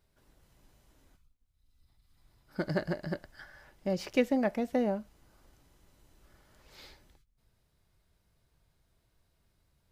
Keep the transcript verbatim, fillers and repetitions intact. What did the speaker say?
그냥 쉽게 생각하세요.